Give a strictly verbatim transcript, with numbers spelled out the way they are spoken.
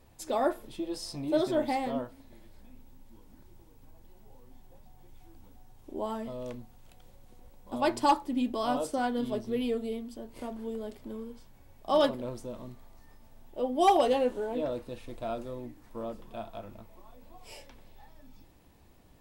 Scarf? She just sneezed that was in her, her hand. Scarf. Why? Um, if um, I talk to people outside of like video games, I'd probably like know this. Oh, no like, one knows that one. Oh, whoa! I got it right. Yeah, like the Chicago broad. Uh, I don't know.